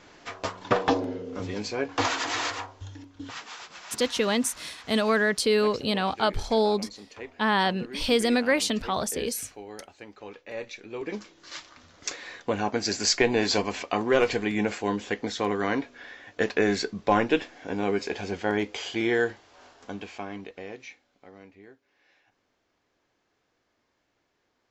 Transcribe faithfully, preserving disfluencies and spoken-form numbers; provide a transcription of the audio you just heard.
on the inside. Constituents in order to, you know, uphold um, his immigration policies. For a thing called edge loading. What happens is the skin is of a, a relatively uniform thickness all around. It is bounded, in other words, it has a very clear and defined edge around here.